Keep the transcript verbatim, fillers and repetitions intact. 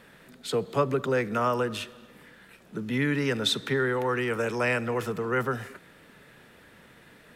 So publicly acknowledge the beauty and the superiority of that land north of the river.